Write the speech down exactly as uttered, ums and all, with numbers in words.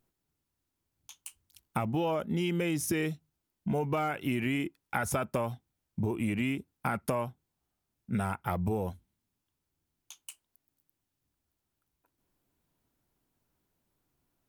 Abụọ n'ime ise mụbaa iri asatọ bụ iri atọ na abụọ.